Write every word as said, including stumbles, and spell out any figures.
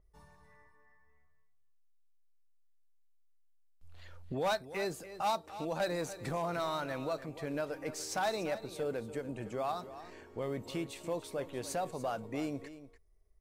What is up? What is going on? And welcome to another exciting episode of Driven to Draw, where we teach folks like yourself about being